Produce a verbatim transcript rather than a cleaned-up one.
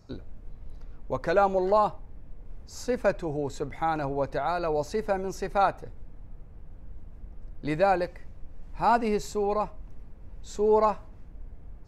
وكلام الله صفته سبحانه وتعالى وصفة من صفاته. لذلك هذه السورة سورة